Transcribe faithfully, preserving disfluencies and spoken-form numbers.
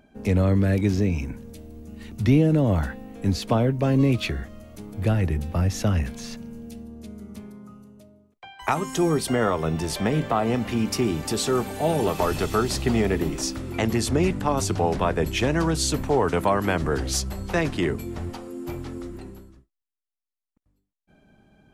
in our magazine. D N R, inspired by nature, guided by science. Outdoors Maryland is made by M P T to serve all of our diverse communities and is made possible by the generous support of our members. Thank you.